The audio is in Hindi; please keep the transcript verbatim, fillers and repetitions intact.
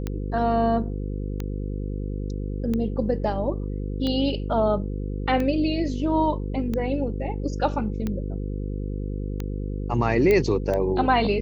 अ, मेरे को बताओ कि एमिलेज जो एंजाइम होता है उसका फंक्शन बताओ। अमाइलेज होता है वो। अमाइलेज